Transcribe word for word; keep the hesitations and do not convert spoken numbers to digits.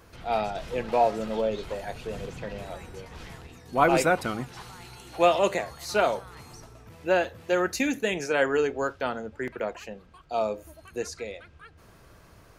uh, involved in the way that they actually ended up turning out to be. Why was like, that, Tony? Well, okay, so the there were two things that I really worked on in the pre-production of this game.